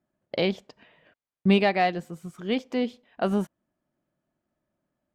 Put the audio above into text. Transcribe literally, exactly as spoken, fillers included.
echt mega geil ist. Es ist richtig also es